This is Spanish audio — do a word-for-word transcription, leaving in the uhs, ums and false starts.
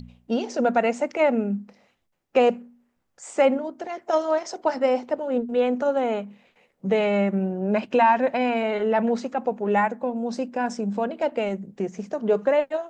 Y eso me parece que, que se nutre todo eso pues de este movimiento de, de mezclar eh, la música popular con música sinfónica, que, te insisto, yo creo